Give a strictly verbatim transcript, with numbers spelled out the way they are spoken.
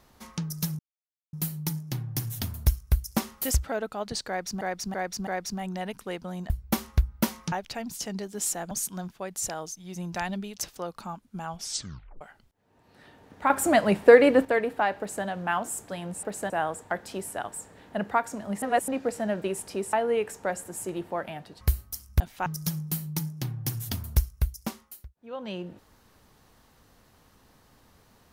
This protocol describes, describes, describes, describes magnetic labeling of five times ten to the seventh lymphoid cells using Dynabeats FlowComp mouse. Approximately thirty to thirty-five percent of mouse spleens cells are T cells, and approximately seventy percent of these T cells highly express the C D four antigen. You will need